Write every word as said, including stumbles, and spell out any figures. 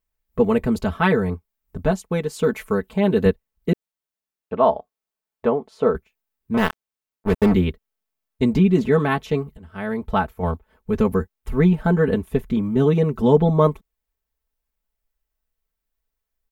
But when it comes to hiring, the best way to search for a candidate is at all. Don't search, match with Indeed. Indeed is your matching and hiring platform with over three hundred fifty million global monthly